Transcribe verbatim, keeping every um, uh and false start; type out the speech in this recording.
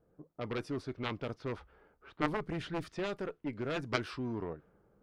обратился к нам Торцов, что вы пришли в театр играть большую роль.